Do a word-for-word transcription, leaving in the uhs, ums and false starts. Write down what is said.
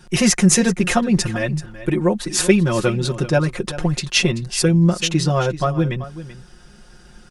It is considered becoming to men, but it robs its female owners of the delicate pointed chin so much desired by women.